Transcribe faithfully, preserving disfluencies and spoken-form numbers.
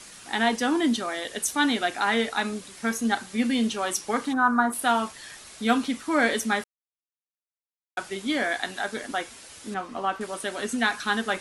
and I don't enjoy it. It's funny, like I, I'm the person that really enjoys working on myself. Yom Kippur is my of the year, and I, like, you know, a lot of people say, well, isn't that kind of like